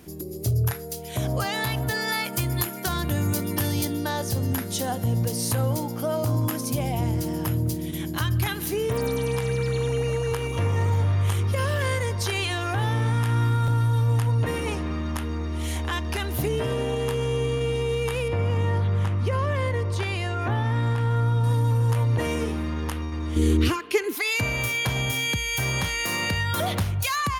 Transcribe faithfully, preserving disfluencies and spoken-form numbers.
We're like the lightning and thunder, a million miles from each other, but so close, yeah. I can feel your energy around me. I can feel your energy around me. I can feel your